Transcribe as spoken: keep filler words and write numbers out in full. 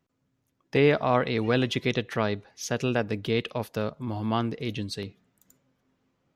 They are a well-educated tribe settled at the gate of the Mohmand Agency.